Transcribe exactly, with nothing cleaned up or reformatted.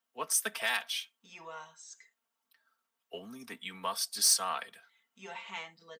What's the catch? You ask. Only that you must decide. Your handler